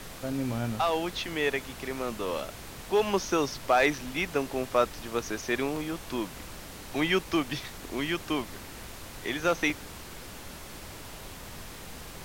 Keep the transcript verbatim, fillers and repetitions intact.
Tá animando. A ultimeira aqui que ele mandou, ó. Como seus pais lidam com o fato de você ser um YouTube? Um YouTube. Um YouTuber. Eles aceitam